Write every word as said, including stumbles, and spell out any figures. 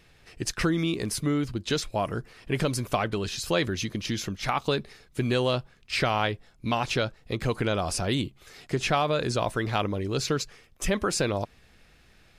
It's creamy and smooth with just water, and it comes in five delicious flavors. You can choose from chocolate, vanilla, chai, matcha, and coconut acai. Ka'Chava is offering How to Money listeners ten percent off